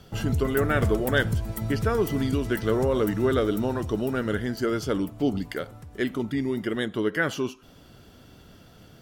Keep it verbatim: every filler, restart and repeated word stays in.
Washington Leonardo Bonet. Estados Unidos declaró a la viruela del mono como una emergencia de salud pública. El continuo incremento de casos